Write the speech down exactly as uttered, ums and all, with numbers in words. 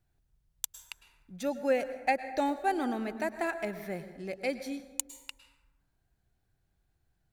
Dzogoe etɔ̃ ƒe nɔnɔmetata eve le edzi.